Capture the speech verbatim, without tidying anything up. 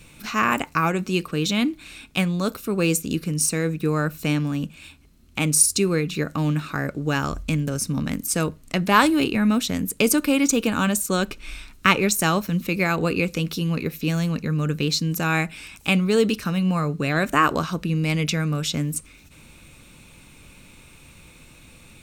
pad out of the equation and look for ways that you can serve your family and steward your own heart well in those moments. So evaluate your emotions. It's okay to take an honest look at yourself and figure out what you're thinking, what you're feeling, what your motivations are, and really becoming more aware of that will help you manage your emotions